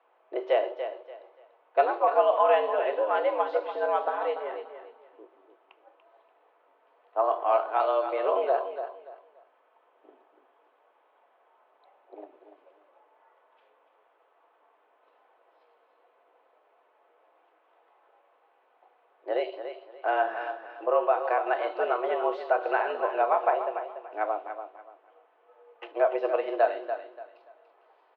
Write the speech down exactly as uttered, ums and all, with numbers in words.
Dicet. Kenapa kalau orange itu nanti masuk sinar matahari dia? Kalau kalau biru enggak? Jadi uh, berubah karena itu namanya mustagnaan, nggak apa-apa itu, nggak apa-apa, nggak bisa berhindar.